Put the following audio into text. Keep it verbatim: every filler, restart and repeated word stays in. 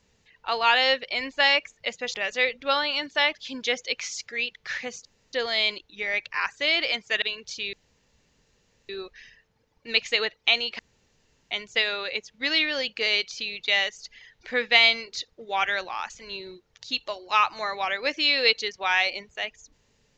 A lot of insects, especially desert-dwelling insects, can just excrete crystalline uric acid instead of having to, to mix it with any kind of, and so it's really, really good to just prevent water loss, and you keep a lot more water with you, which is why insects